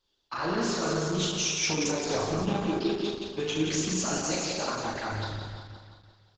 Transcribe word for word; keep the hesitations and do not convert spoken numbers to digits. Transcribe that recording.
Alles, was es nicht schon seit Jahrhunderten gibt, wird höchstens als Sekte anerkannt.